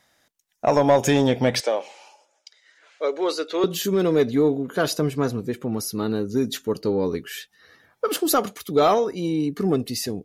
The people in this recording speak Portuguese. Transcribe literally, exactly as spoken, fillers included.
Alô maltinha, como é que estão? Ora, boas a todos, o meu nome é Diogo, cá estamos mais uma vez para uma semana de Desportaólicos. Vamos começar por Portugal e por uma notícia